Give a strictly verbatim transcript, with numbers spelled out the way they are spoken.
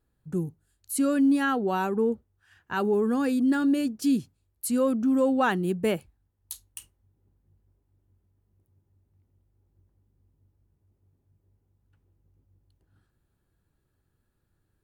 odò tí ó ní àwọ̀ aró. Àwòrán iná méjì tí ó dúró wà níbẹ̀.